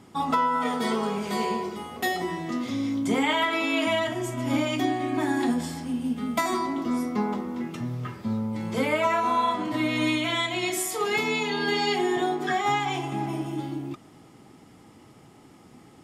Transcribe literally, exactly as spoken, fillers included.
on the way. Daddy has taken my feet. There won't be any sweet little baby